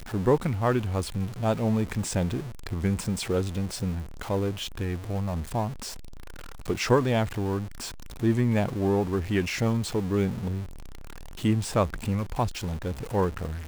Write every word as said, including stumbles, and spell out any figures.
Her broken-hearted husband not only consented to Vincent's residence in the Collège des Bons Enfants, but shortly afterwards, leaving that world where he had shone so brilliantly, he himself became a postulant at the oratory.